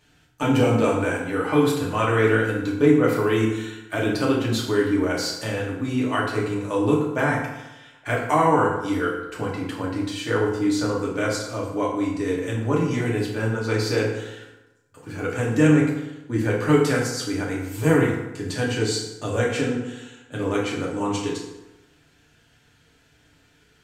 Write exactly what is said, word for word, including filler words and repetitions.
I'm John Donvan, your host and moderator and debate referee at Intelligence Squared U S, and we are taking a look back at our year twenty twenty to share with you some of the best of what we did. And what a year it has been. As I said, we've had a pandemic, we've had protests, we had a very contentious election, an election that launched its